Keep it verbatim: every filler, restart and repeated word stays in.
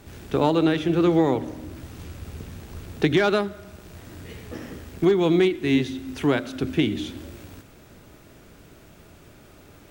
to all the nations of the world. Together, we will meet these threats to peace.